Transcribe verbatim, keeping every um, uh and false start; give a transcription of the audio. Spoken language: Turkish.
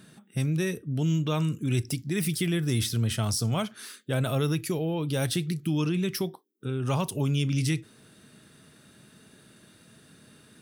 hem de bundan ürettikleri fikirleri değiştirme şansın var. Yani aradaki o gerçeklik duvarıyla çok rahat oynayabilecek